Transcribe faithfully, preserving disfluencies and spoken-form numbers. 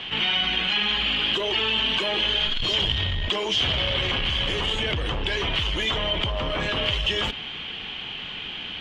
Go, go, go, go, shawty. It's your birthday. We gon' party like it's